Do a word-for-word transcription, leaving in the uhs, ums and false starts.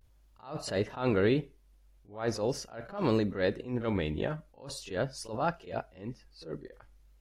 Outside Hungary, weasels are commonly bred in Romania, Austria, Slovakia and Serbia.